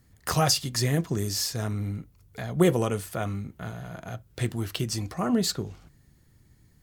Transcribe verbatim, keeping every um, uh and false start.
Classic example is um, uh, we have a lot of um, uh, people with kids in primary school.